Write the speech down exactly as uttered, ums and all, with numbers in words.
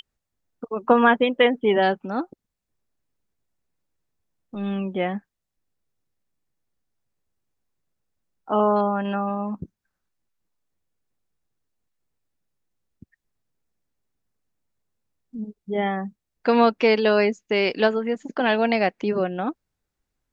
Como con más intensidad, ¿no? Mm, ya. Oh, no. Ya. Como que lo, este, lo asociaste con algo negativo, ¿no?